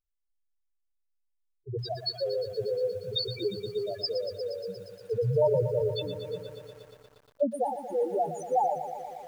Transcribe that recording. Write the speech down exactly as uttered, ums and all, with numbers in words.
to the taxpayer, to the recipient, to the lessor, to the follower of Jesus. Exactly, yes, yes.